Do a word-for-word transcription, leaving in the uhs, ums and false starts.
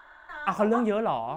อ่ะเขาเรื่องเยอะหรอ